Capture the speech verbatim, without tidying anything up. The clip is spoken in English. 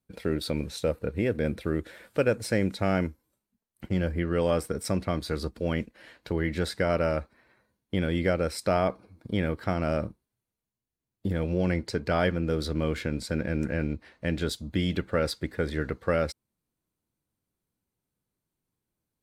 through some of the stuff that he had been through. But at the same time, you know, he realized that sometimes there's a point to where you just gotta, you know, you gotta stop, you know, kind of, you know, wanting to dive in those emotions and, and, and, and just be depressed because you're depressed.